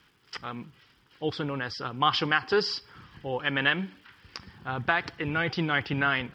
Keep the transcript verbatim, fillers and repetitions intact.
um, also known as uh, Marshall Mathers, or M and M. Uh, back in nineteen ninety-nine,